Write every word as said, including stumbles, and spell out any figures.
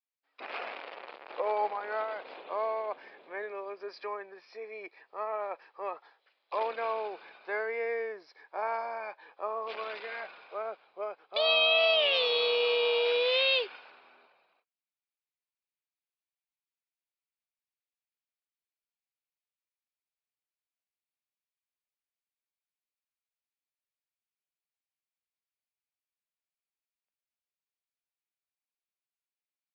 Oh my god! Oh, Mandela has just joined the city! Ah! Oh, oh no! There he is! Ah! Oh my god! Ah, ah, ah.